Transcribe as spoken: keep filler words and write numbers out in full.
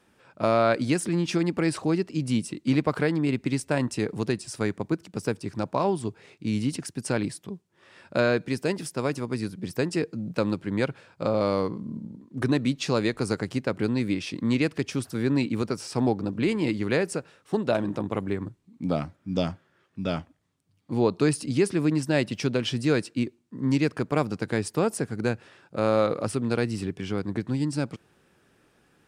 Если ничего не происходит, идите. Или, по крайней мере, перестаньте вот эти свои попытки, поставьте их на паузу и идите к специалисту. Перестаньте вставать в оппозицию, перестаньте, там, например, гнобить человека за какие-то определенные вещи. Нередко чувство вины и вот это само гнобление является фундаментом проблемы. Да, да, да. Вот, то есть, если вы не знаете, что дальше делать, и нередко, правда, такая ситуация, когда особенно родители переживают, они говорят, ну, я не знаю,